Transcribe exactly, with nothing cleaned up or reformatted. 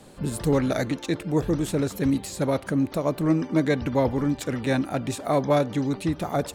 بزتولى أجت بوحدو سلستمية سبات كم تقتلون مجد بابورن سرجان أديس أبا جيبوتي تعاج